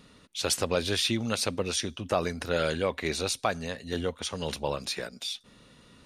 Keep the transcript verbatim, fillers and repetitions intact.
S'estableix així una separació total entre allò que és Espanya i allò que són els valencians.